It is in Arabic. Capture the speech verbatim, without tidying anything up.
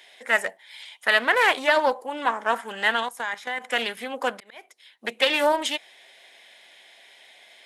كذا. فلمّا أنا إياه وأكون معرّفه إن أنا أصلًا عشان أتكلّم في مقدمات، بالتالي هو مش هي